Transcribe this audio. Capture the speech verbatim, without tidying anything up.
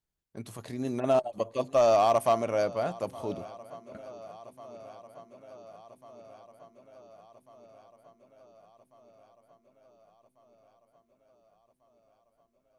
انتوا فاكرين ان انا بطلت اعرف اعمل راب؟ ها طب خدوا.